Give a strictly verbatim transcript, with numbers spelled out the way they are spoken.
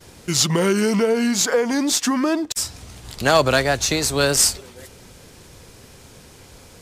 Is mayonnaise an instrument? No, but I got Cheese Whiz.